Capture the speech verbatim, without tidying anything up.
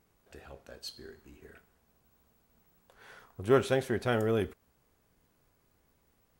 to help that spirit be here. Well, George, thanks for your time. Really